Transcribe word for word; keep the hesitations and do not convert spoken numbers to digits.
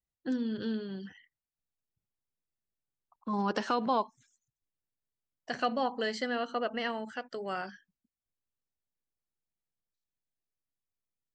อืมอืมอ๋อแต่เขาบอกแต่เขาบอกเลยใช่ไหมว่าเขาแบบไม่เอาค่าตัว